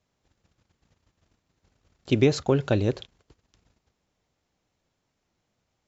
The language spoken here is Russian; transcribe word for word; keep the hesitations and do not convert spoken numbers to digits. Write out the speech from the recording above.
тебе сколько лет